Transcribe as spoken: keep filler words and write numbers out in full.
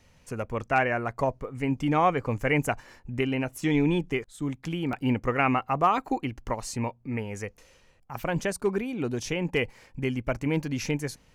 da portare alla COP ventinove, conferenza delle Nazioni Unite sul clima in programma a Baku il prossimo mese. A Francesco Grillo, docente del Dipartimento di Scienze